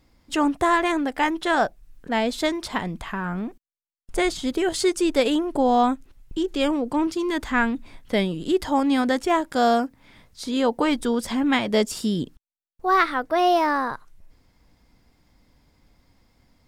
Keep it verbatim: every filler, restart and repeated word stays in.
种大量的甘蔗来生产糖。在十六世纪的英国， 一点五公斤的糖等于一头牛的价格，只有贵族才买得起。哇，好贵哦！